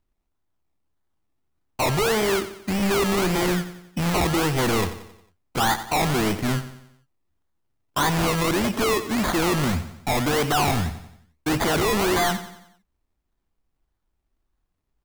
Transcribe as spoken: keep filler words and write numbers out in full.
Ọ bụghị ihe niile mmadụ hụrụ ka ọ na-ekwu. Anyị nwere ike iso unu ọdụ ebe ahụ? Ị chere ịhụ ya?